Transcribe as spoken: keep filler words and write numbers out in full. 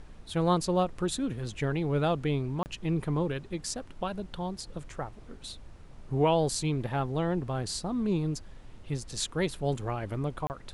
Sir Launcelot pursued his journey without being much incommoded except by the taunts of travelers, who all seemed to have learned by some means his disgraceful drive in the cart.